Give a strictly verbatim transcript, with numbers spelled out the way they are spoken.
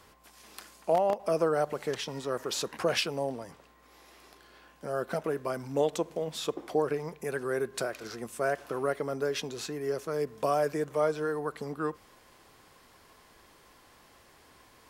All other applications are for suppression only and are accompanied by multiple supporting integrated tactics. In fact, the recommendation to C D F A by the Advisory Working Group